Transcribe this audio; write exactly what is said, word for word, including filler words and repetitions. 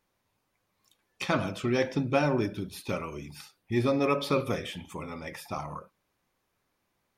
Kemet reacted badly to the steroids; he is under observation for the next hour.